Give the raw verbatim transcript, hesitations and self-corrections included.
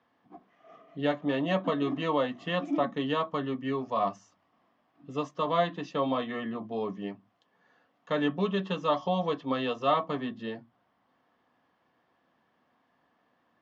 Як мяне полюбіў Айцец, так і я полюбіў вас. Заставайтеся ў маёй любові. Калі будзеце захоўваць мае запаведзі,